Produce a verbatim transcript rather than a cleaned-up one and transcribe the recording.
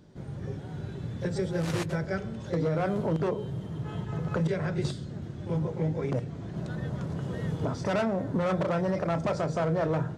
Dan saya sudah memerintahkan jajaran untuk kejar habis kelompok-kelompok ini. Nah sekarang memang pertanyaannya kenapa sasarannya adalah